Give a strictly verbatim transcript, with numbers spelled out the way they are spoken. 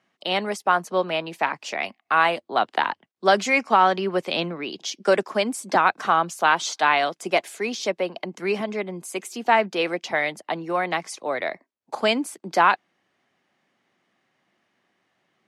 and responsible manufacturing. I love that. Luxury quality within reach. Go to quince.com slash style to get free shipping and three sixty-five day returns on your next order. Quince dot